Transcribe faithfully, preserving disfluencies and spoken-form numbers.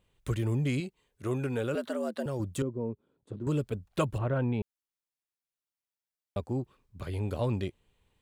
ఇప్పటి నుండి రెండు నెలల తర్వాత నా ఉద్యోగం, చదువుల పెద్ద భారాన్ని నాకు భయంగా ఉంది.